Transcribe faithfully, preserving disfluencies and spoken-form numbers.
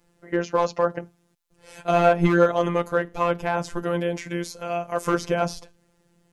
Here's Ross Parkin. Uh, here on the Muckrake Podcast, we're going to introduce uh, our first guest.